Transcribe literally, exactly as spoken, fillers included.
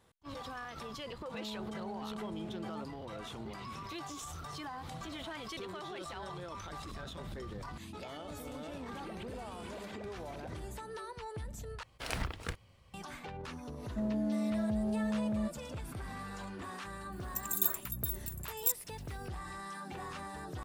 季世川，你这里会不会舍不得我？是光明正大的摸我的胸吗？就居然，季世川，你这里会不会想我？没有拍戏才收费的。啊，你不知道，那个是由我来。